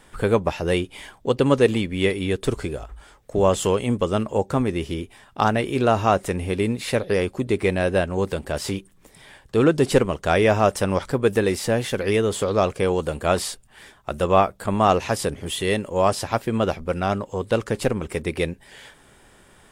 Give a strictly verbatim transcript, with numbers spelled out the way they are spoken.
kaga baxday wadamada Liibiya iyo Turkiga kuwaasoo in badan oo ka mid ahi aanay ilaa haatan helin sharci ay ku deganaadaan wadankaasi. dowladda Jarmalka ayaa haatan wax ka bedelaysa sharciyada socdaalka ee wadankaas. haddaba Kamaal Xasan Xuseen oo ah saxafi madax bannaan oo dalka Jarmalka degan